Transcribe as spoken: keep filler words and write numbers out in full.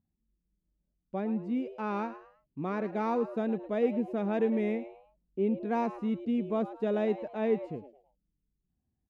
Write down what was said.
पणजी आ मार्गाव सन पैघ शहरमे इंट्रा-सिटी बस चलैत अछि।